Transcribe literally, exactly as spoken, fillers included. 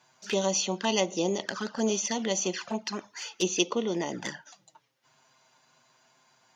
Inspiration palladienne reconnaissable à ses frontons et ses colonnades.